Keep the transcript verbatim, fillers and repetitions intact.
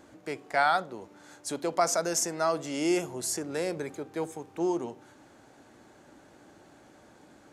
pecado, se o teu passado é sinal de erro, se lembre que o teu futuro